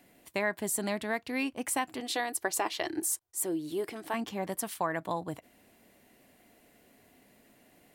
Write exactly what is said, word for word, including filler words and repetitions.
Therapists in their directory accept insurance for sessions, so you can find care that's affordable with